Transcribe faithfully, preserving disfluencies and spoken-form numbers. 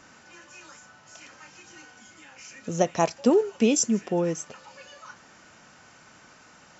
за cartoon песню поезд